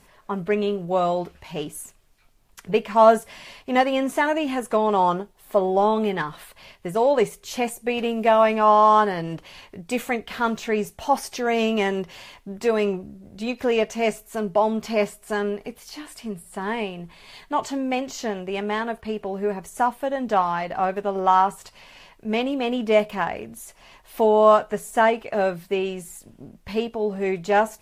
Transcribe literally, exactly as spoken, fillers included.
on bringing world peace. Because, you know, the insanity has gone on for long enough. There's all this chest beating going on and different countries posturing and doing nuclear tests and bomb tests, and it's just insane. Not to mention the amount of people who have suffered and died over the last many, many decades for the sake of these people who just